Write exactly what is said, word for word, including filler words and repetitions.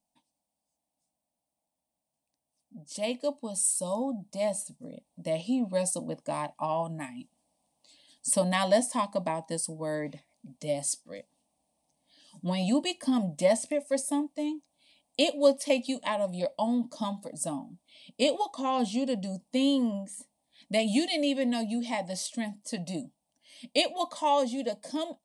Jacob was so desperate that he wrestled with God all night. So now let's talk about this word desperate. When you become desperate for something, it will take you out of your own comfort zone. It will cause you to do things that you didn't even know you had the strength to do. It will cause you to come